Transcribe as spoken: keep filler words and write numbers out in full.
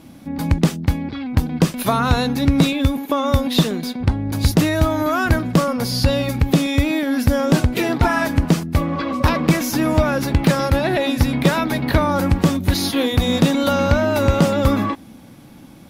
Finding new functions, still running from the same fears. Now looking back, I guess it was a kind of hazy. Got me caught up and frustrated in love.